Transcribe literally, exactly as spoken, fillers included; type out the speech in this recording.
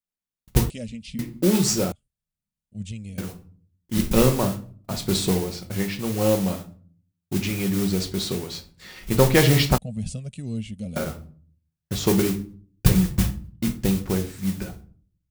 Porque a gente usa o dinheiro e ama as pessoas. A gente não ama o dinheiro e usa as pessoas. Então o que a gente está conversando aqui hoje, galera, é sobre tempo. E tempo é vida.